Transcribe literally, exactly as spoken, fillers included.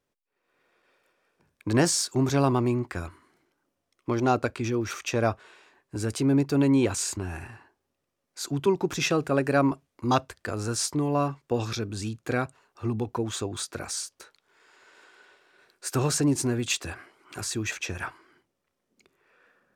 Dnes umřela maminka. Možná taky, že už včera. Zatím mi to není jasné. Z útulku přišel telegram: matka zesnula, pohřeb zítra, hlubokou soustrast. Z toho se nic nevyčte. Asi už včera.